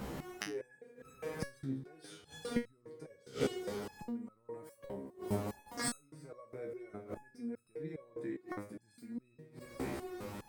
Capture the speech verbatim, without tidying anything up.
και θλιβές και γιορτές ημερών αυτών. Θα ήθελα βέβαια με την ευκαιρία ότι αυτή τη στιγμή